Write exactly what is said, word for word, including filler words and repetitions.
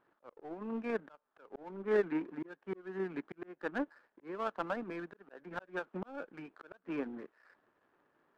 ඔවුන්ගේ දත්ත ඔවුන්ගේ ලියකියවිලි ලිපි ලේඛන ඒවා තමයි මේ විදිහට වැඩි හරියක්ම ලීක් වෙලා තියෙන්නේ.